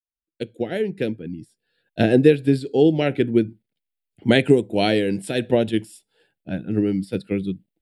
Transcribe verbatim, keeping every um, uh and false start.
acquiring companies. Uh, and there's this whole market with micro acquire and side projects. I don't remember side projects